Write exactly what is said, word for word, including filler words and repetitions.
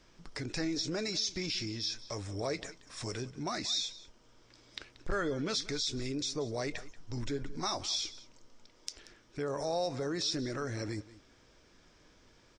contains many species of white-footed mice. Periomiscus means the white-booted mouse. They are all very similar, having